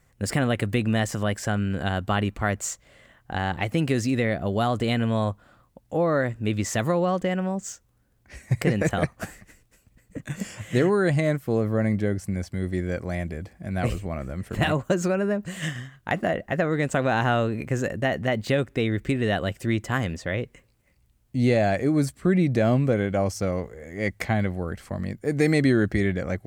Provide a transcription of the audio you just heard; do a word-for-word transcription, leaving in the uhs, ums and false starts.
It was kind of like a big mess of like some uh, body parts. Uh, I think it was either a wild animal or maybe several wild animals. Couldn't tell. There were a handful of running jokes in this movie that landed, and that was one of them for that me. That was one of them? I thought I thought we were going to talk about how, because that, that joke, they repeated that like three times, right? Yeah, it was pretty dumb, but it also, it kind of worked for me. They maybe repeated it like